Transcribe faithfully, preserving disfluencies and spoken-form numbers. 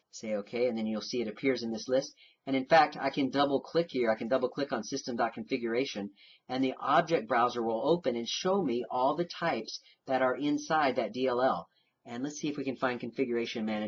Say OK, and then you'll see it appears in this list. And in fact, I can double click here. I can double click on system.configuration, and the object browser will open and show me all the types that are inside that D L L. And let's see if we can find configuration manager.